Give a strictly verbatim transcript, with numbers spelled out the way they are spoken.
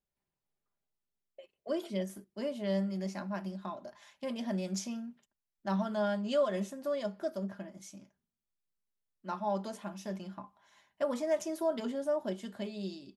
我也觉得是，我也觉得你的想法挺好的，因为你很年轻，然后呢，你有人生中有各种可能性，然后多尝试挺好。哎，我现在听说留学生回去可以